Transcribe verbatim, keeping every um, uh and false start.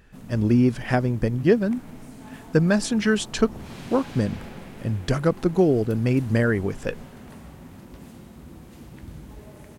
And leave having been given, the messengers took workmen and dug up the gold and made merry with it.